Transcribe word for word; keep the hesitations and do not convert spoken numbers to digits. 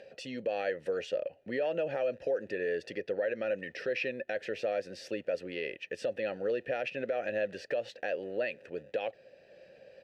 to you by Verso. We all know how important it is to get the right amount of nutrition, exercise, and sleep as we age. It's something I'm really passionate about and have discussed at length with Doctor